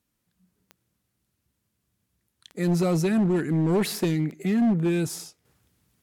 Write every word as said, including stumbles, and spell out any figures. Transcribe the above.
In Zazen, we're immersing in this